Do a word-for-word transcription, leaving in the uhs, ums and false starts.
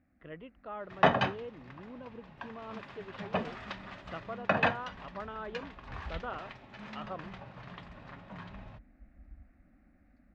credit card मध्ये न्यूनवृद्धिमानस्य विषये सफलतया अपणायं तदा अहं